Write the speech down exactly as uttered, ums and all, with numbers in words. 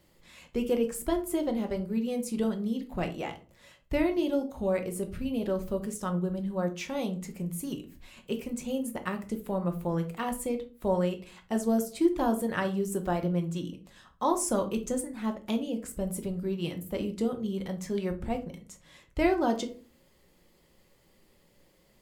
They get expensive and have ingredients you don't need quite yet. Theranatal Core is a prenatal focused on women who are trying to conceive. It contains the active form of folic acid, folate, as well as two thousand I U s of vitamin D. Also, it doesn't have any expensive ingredients that you don't need until you're pregnant. Theralogic